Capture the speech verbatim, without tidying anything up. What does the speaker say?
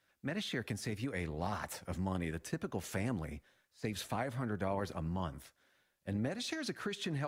Medi-Share can save you a lot of money. The typical family saves five hundred dollars a month. And Medi-Share is a Christian health